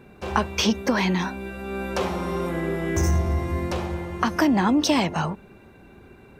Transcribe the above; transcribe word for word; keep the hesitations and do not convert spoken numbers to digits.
अब ठीक तो है ना? आपका नाम क्या है भाऊ?